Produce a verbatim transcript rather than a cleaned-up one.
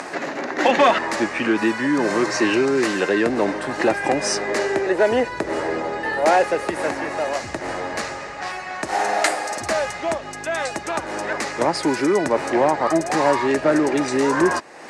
Trop fort. Depuis le début, on veut que ces jeux ils rayonnent dans toute la France. Les amis? Ouais, ça suit, ça suit, ça va. Grâce au jeu, on va pouvoir encourager, valoriser, motiver.